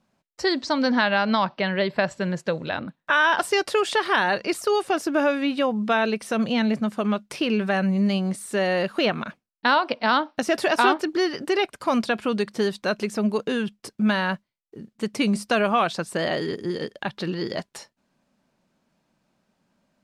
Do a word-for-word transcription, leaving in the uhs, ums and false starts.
Typ som den här naken-rayfesten med stolen. Alltså jag tror så här. I så fall så behöver vi jobba liksom enligt någon form av tillvänjningsschema. Ja, okej. Okay, ja. Alltså jag tror, jag tror ja. att det blir direkt kontraproduktivt att liksom gå ut med det tyngsta du har så att säga i, i artilleriet.